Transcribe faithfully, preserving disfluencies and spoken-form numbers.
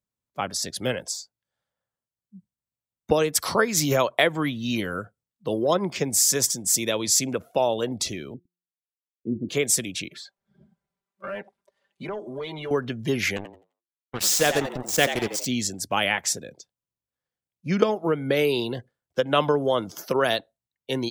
five to six minutes. But it's crazy how every year, the one consistency that we seem to fall into is the Kansas City Chiefs, right? You don't win your division for seven consecutive seasons by accident. You don't remain the number one threat in the